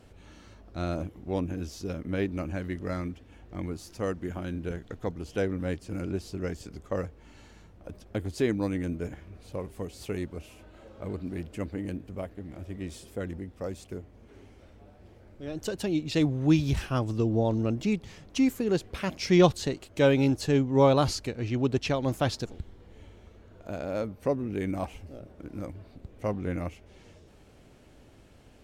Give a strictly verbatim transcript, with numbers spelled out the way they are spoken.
Uh, won his uh, maiden on heavy ground and was third behind uh, a couple of stablemates in a listed race at the Curragh. I, I could see him running in the sort of first three, but I wouldn't be jumping in to back him. I think he's a fairly big price too. Yeah, and t- you say we have the one run. Do you do you feel as patriotic going into Royal Ascot as you would the Cheltenham Festival? Uh, probably not. No, probably not.